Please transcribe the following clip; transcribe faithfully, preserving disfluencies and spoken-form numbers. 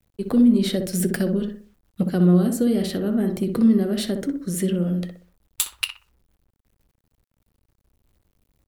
ikumi n'ishatu zikabura, mukama waazo yashaba abantu ikumi na bashatu kuzironda.